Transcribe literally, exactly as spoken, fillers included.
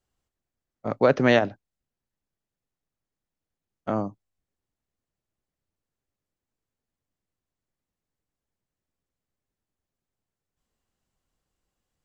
آه، وقت ما يعلى. اه.